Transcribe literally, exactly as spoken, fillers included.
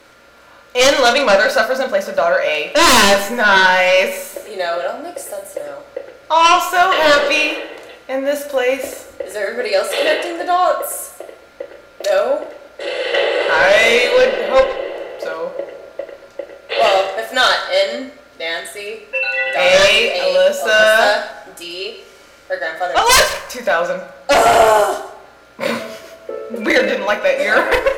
And loving mother suffers in place of daughter A. That's nice. You know, it all makes sense now. Oh, so happy in this place. Is everybody else connecting the dots? No? I would hope so. Well, if not, N, Nancy, A, A Alyssa, Alyssa, D, her grandfather. Oh, what? two thousand. Ugh. Weird, didn't like that year.